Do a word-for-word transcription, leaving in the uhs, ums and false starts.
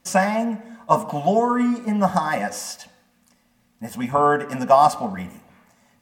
sang of glory in the highest. As we heard in the gospel reading,